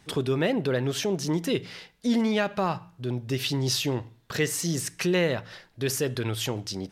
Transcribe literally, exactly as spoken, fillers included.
autre domaine de la notion de dignité. Il n'y a pas de définition précise, claire de cette notion de dignité.